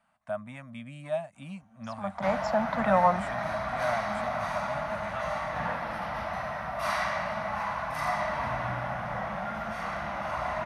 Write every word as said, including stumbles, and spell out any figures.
también vivía y nos смотреть Центурион.